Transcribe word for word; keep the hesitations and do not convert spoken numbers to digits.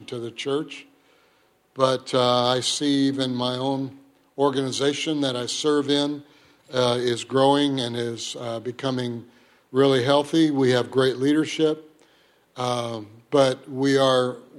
to the church. But uh, I see even my own organization that I serve in uh, is growing and is uh, becoming really healthy. We have great leadership, uh, but we are